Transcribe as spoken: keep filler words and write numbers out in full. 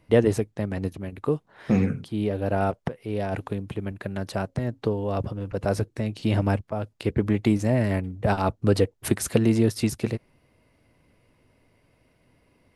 Idea दे सकते हैं management को हम्म। कि अगर आप ए आर को इम्प्लीमेंट करना चाहते हैं तो आप हमें बता सकते हैं कि हमारे पास कैपेबिलिटीज़ हैं, एंड आप बजट फिक्स कर लीजिए उस चीज़ के लिए।